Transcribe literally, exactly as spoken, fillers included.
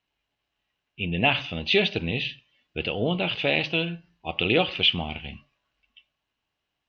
Yn de nacht fan de tsjusternis wurdt de oandacht fêstige op de ljochtfersmoarging.